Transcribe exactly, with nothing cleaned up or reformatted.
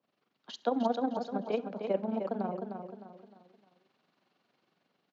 Что можно посмотреть по Первому каналу?